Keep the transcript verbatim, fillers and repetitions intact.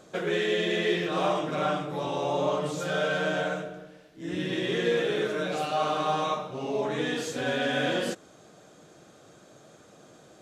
vida un gran concert, y resta puris est.